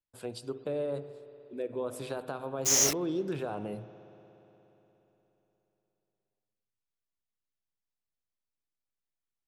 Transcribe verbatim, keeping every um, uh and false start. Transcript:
na frente do pé, o negócio já tava mais evoluído já, né?